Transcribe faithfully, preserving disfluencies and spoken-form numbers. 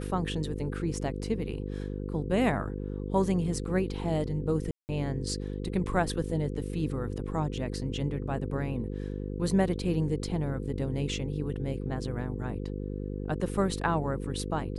functions with increased activity. Colbert, holding his great head in both his hands to compress within it the fever of the projects engendered by the brain, was meditating the tenor of the donation he would make Mazarin write. At the first hour of respite,